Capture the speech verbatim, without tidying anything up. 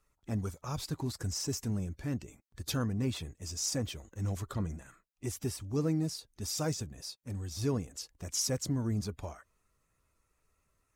And with obstacles consistently impending, determination is essential in overcoming them. It's this willingness, decisiveness, and resilience that sets Marines apart.